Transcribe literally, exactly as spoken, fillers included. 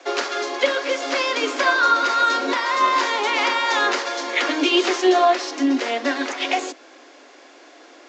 Dunkelst mir die Sonne her, kann dieses Leuchten der Nacht es